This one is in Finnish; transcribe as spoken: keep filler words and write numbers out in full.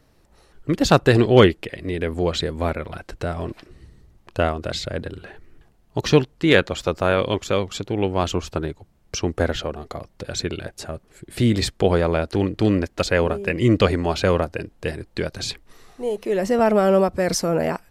Mitä sä oot tehnyt oikein niiden vuosien varrella, että tämä on, tää on tässä edelleen? Onko se ollut tietosta tai onko se, onko se tullut vaan susta niinku sun persoonan kautta ja silleen, että sä oot fiilispohjalla ja tun, tunnetta seuraten, niin. intohimoa seuraten tehnyt työtäsi? Niin, kyllä se varmaan on oma persoona ja